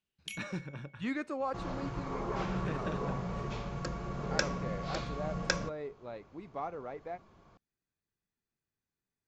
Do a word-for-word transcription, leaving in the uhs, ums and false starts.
You get to watch him week in, week out. I don't care. After that display, like, we bought it right back.